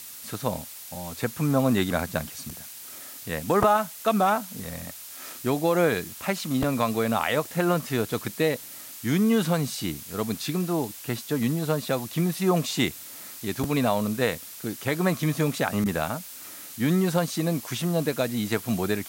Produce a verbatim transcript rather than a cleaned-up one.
있어서 어, 제품명은 얘기를 하지 않겠습니다. 예, 뭘 봐? 깜봐. 예, 요거를 팔십이 년 광고에는 아역 탤런트였죠. 그때 윤유선 씨, 여러분 지금도 계시죠? 윤유선 씨하고 김수용 씨, 예, 두 분이 나오는데 그 개그맨 김수용 씨 아닙니다. 윤유선 씨는 구십 년대까지 이 제품 모델을